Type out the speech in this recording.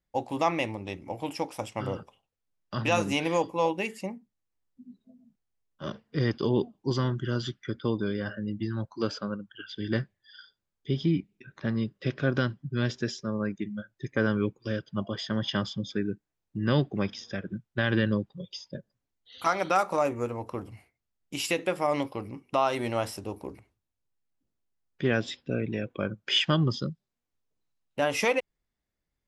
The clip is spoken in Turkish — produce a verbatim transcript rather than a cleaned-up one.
Okuldan memnun değilim. Okul çok saçma bir Ha, okul. Biraz anladım. yeni bir okul olduğu için Ha, evet, o o zaman birazcık kötü oluyor ya. Hani bizim okulda sanırım biraz öyle. Peki hani tekrardan üniversite sınavına girme, tekrardan bir okul hayatına başlama şansın olsaydı ne okumak isterdin? Nerede ne okumak isterdin? kanka daha kolay bir bölüm okurdum. İşletme falan okurdum. Daha iyi bir üniversitede okurdum. Birazcık da öyle yapardım. Pişman mısın? Yani şöyle